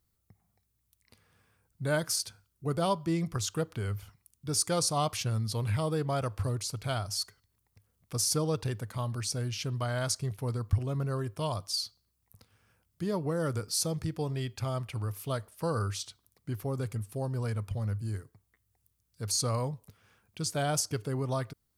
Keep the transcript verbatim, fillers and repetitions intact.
Next, without being prescriptive, discuss options on how they might approach the task. Facilitate the conversation by asking for their preliminary thoughts. Be aware that some people need time to reflect first before they can formulate a point of view. If so, just ask if they would like to